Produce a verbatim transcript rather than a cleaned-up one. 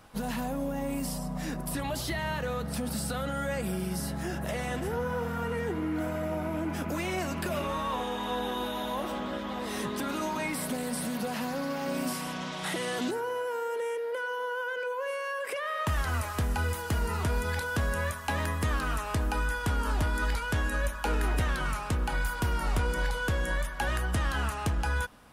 The highways till my shadow turns to sun rays, and on and on we'll go, through the wastelands, through the highways, and on.